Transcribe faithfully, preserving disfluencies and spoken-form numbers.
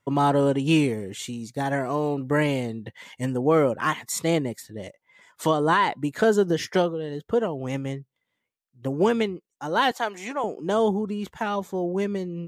model of the year. She's got her own brand in the world. I have to stand next to that. For a lot, because of the struggle that is put on women, the women, a lot of times you don't know who these powerful women